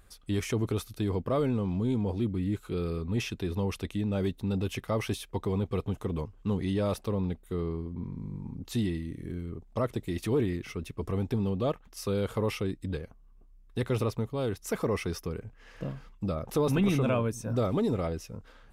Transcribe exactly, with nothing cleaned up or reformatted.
І якщо використати його правильно, ми могли би їх нищити, знову ж таки, навіть не дочекавшись, поки вони перетнуть кордон. Ну, і я сторонник цієї практики і теорії, що, типу, превентивний удар – це хороша ідея. Я кажу, Тарас Миколайович, це хороша історія. Так. Да. Це, власне, мені подобається. Да, мені подобається.